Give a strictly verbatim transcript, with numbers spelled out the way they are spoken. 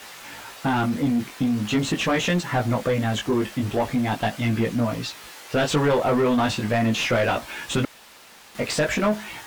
um, in, in gym situations have not been as good in blocking out that ambient noise. So that's a real, a real nice advantage straight up. So exceptional.